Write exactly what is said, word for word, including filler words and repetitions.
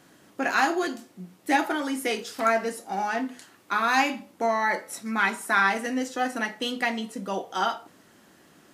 But I would definitely say try this on. I bought my size in this dress, and I think I need to go up.